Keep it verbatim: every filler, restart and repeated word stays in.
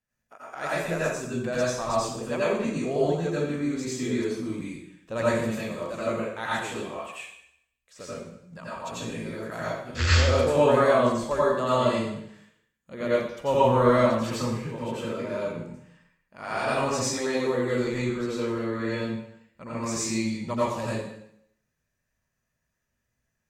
I think that's the best possible thing. That would be the only W B E Studios movie that I can think of that I would actually watch. Because I'm not watching any other crap. twelve rounds, part nine. I got twelve rounds for some bullshit like that. I don't want to see Randy Orton go to the papers over and over again. I don't want to see Knucklehead.